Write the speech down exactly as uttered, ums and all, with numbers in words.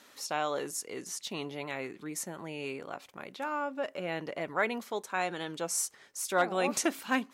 style is is changing. I recently left my job and am writing full time, and I'm just struggling oh. to find